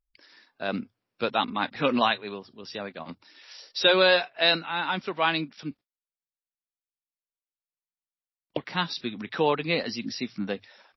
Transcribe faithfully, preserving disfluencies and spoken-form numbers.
Um, but that might be unlikely. We'll we'll see how we go on. So uh, um, I, I'm Phil Brining from podcast. We're recording it, as you can see from the